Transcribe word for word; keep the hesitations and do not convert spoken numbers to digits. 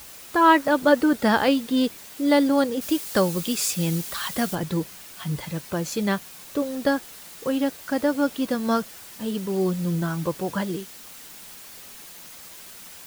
ꯁ꯭ꯇꯥꯔꯠꯑꯞ ꯑꯗꯨꯗ ꯑꯩꯒꯤ ꯂꯂꯣꯟ ꯏꯇꯤꯛ ꯇꯧꯕꯒꯤ ꯁꯦꯟ ꯊꯥꯗꯕ ꯑꯗꯨ ꯍꯟꯊꯔꯛꯄ ꯑꯁꯤꯅ ꯇꯨꯡꯗ ꯑꯣꯏꯔꯛꯀꯗꯕꯒꯤꯗꯃꯛ ꯑꯩꯕꯨ ꯅꯨꯡꯅꯥꯡꯕ ꯄꯣꯛꯍꯜꯂꯤ꯫